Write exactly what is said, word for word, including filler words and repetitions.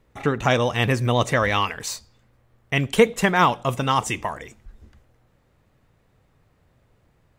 doctorate title and his military honors, and kicked him out of the Nazi Party.